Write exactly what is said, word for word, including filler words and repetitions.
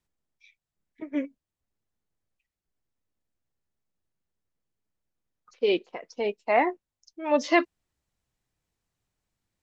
ठीक है, ठीक है। मुझे